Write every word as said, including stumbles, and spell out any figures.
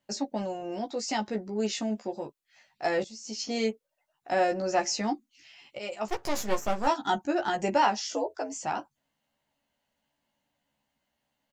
façon qu'on nous monte aussi un peu le bourrichon pour euh, justifier euh, nos actions. Et en fait, toi, je voulais savoir un peu un débat à chaud comme ça.